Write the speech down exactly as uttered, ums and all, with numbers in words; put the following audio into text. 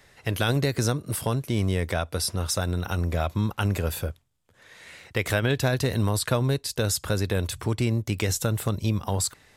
Entlang der gesamten Frontlinie gab es nach seinen Angaben Angriffe. Der Kreml teilte in Moskau mit, dass Präsident Putin die gestern von ihm aus